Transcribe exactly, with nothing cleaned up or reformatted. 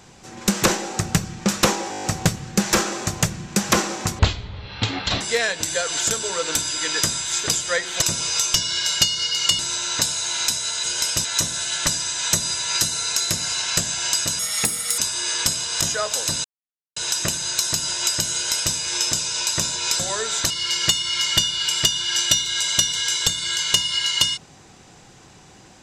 Again, you got cymbal rhythm. You can just straight. Shuffle. Fours.